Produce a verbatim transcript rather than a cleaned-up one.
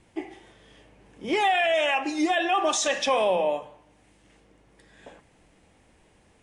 ¡Yeah! ¡Bien lo hemos hecho!